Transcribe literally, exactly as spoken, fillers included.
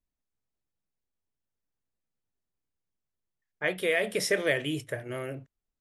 Hay que, hay que ser realista, ¿no?